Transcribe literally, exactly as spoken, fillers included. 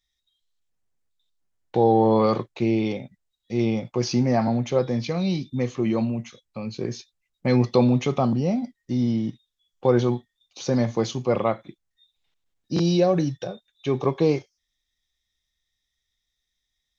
porque eh, pues sí me llama mucho la atención y me fluyó mucho. Entonces me gustó mucho también y por eso se me fue súper rápido. Y ahorita yo creo que